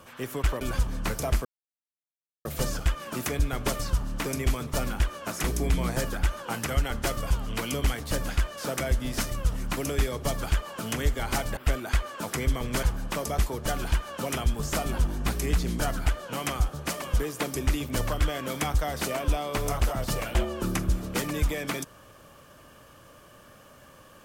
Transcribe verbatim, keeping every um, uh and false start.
If we're from better professor, if in a box, Tony Montana, a simple more header, and down a dabba, follow my cheddar, Sabagisi, follow your baba, Mwega had the fella, okay, man, tobacco dollar, Mola Musala, a cage in Braba, Norma, based don't believe no comment, no Makashi, allow, Makashi, allow, any game.